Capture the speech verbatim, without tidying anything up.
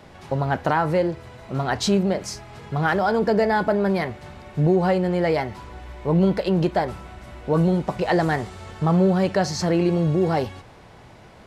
o mga travel, o mga achievements, mga ano-anong kaganapan man yan, buhay na nila yan. Huwag mong kainggitan, huwag mong pakialaman, mamuhay ka sa sarili mong buhay.